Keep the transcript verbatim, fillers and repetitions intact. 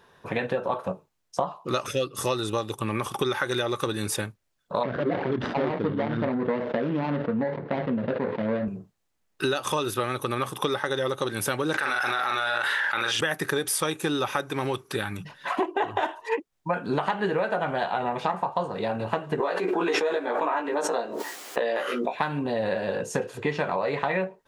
الحاجات ديت اكتر، صح؟ لا خال- خالص، برضه كنا بناخد كل حاجه ليها علاقه بالانسان. اه. لا اعتقد يعني كانوا متوسعين يعني في النقطه بتاعت النبات والحيوان. لا خالص بقى، كنا بناخد كل حاجه ليها علاقه بالانسان. بقول لك انا انا انا انا شبعت كريب سايكل لحد ما مت يعني. ما- لحد دلوقتي انا ما انا مش عارف احفظها يعني. لحد دلوقتي كل شويه لما يكون عندي مثلا آه، امتحان سيرتيفيكيشن او اي حاجه،